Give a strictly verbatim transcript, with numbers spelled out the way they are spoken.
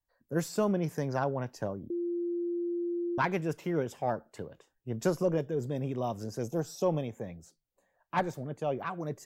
There's so many things I want to tell you. I could just hear his heart to it. You just look at those men he loves and says, there's so many things I just want to tell you. I want to